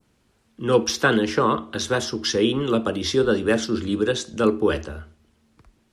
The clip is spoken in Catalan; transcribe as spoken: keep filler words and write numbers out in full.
No obstant això, es va succeint l'aparició de diversos llibres del poeta.